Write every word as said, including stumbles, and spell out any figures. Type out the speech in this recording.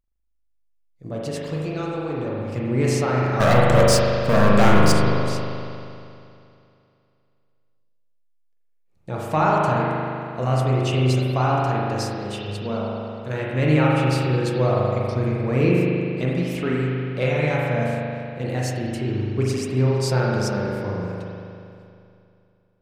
And by just clicking on the window, we can reassign our outputs for our bounds tools. Now, file type allows me to change the file type destination as well. And I have many options here as well, including WAV, M P three, A I F F, and S D two, which is the old sound designer format.